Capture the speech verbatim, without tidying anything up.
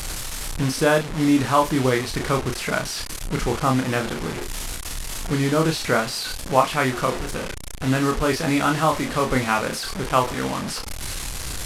Instead, you need healthy ways to cope with stress, which will come inevitably. When you notice stress, watch how you cope with it, and then replace any unhealthy coping habits with healthier ones.